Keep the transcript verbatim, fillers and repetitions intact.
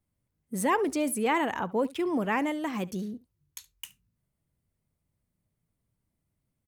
Za mu je ziyarar abokinmu ranar Lahadi.